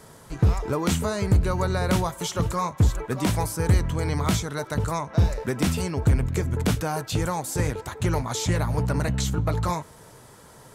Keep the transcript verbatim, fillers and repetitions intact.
لو اش فاي نيجا ولا روح فيش لوكان لا ديفونسيريت ويني معاشر لاتاكان بلادي طحين وكان بكذبك تبدا تيران ساهل تحكي لهم على الشارع وانت مركش في البلكان